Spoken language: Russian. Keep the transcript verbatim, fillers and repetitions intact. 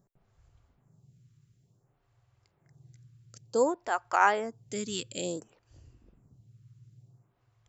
кто такая ториэль